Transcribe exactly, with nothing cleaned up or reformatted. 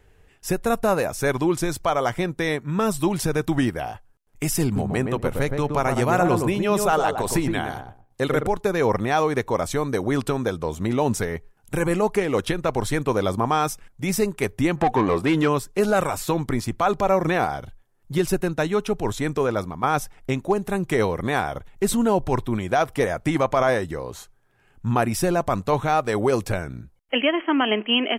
Se trata de hacer dulces para la gente más dulce de tu vida. Es el momento, momento perfecto, perfecto para, para llevar a los niños a la, a la cocina. cocina. El reporte de horneado y decoración de Wilton del dos mil once reveló que el ochenta por ciento de las mamás dicen que tiempo con los niños es la razón principal para hornear. Y el setenta y ocho por ciento de las mamás encuentran que hornear es una oportunidad creativa para ellos. Marisela Pantoja de Wilton. El Día de San Valentín es